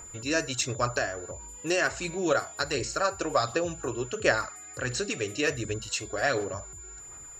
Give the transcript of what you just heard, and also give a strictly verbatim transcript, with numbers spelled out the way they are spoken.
di cinquanta euro. Nella figura a destra trovate un prodotto che ha prezzo di vendita di venticinque euro.